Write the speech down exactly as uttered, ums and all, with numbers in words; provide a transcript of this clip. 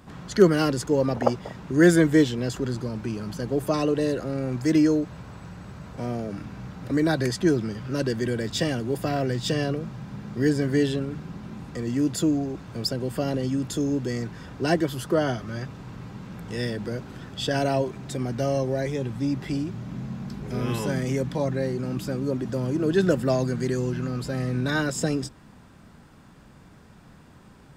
excuse me, underscore, might be Risen Vision. That's what it's gonna be. I'm saying, go follow that um video. Um, I mean, not that, excuse me, not that video, that channel. Go follow that channel, Risen Vision, and the YouTube. You know what I'm saying, go find it on YouTube and like and subscribe, man. Yeah, bro. Shout out to my dog right here, the V P. You know what I'm saying? He a part of that, you know what I'm saying? We're gonna be doing, you know, just little vlogging videos, you know what I'm saying? Nine Saints.